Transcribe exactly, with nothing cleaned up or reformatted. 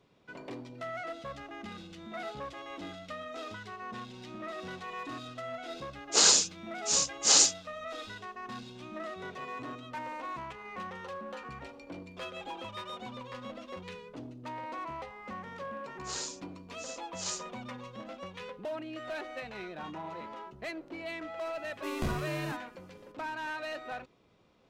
Bonito es tener amores en tiempo de primavera para besar.